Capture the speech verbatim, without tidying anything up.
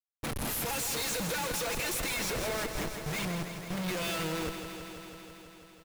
fuss is about. So I guess these are the, the uh,